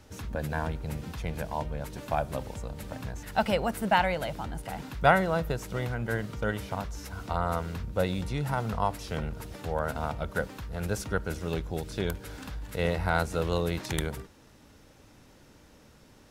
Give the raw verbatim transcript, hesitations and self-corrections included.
But now you can change it all the way up to five levels of brightness. Okay, what's the battery life on this guy? Battery life is three hundred thirty shots, um, but you do have an option for uh, a grip, and this grip is really cool too. It has the ability to